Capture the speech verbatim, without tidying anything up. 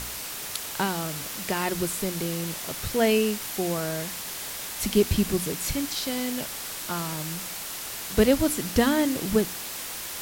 um, God was sending a plague for to get people's attention, um, but it was done with